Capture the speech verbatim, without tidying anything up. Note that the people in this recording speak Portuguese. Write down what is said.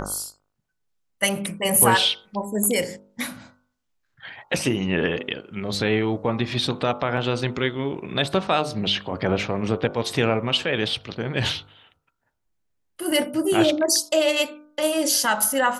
Tenho que pensar o Pois, que vou fazer. assim, eh, eu não sei o quão difícil está para arranjar emprego nesta fase, mas de qualquer das formas até podes tirar umas férias, se pretenderes. Poder podia, Acho que mas é, é chato tirar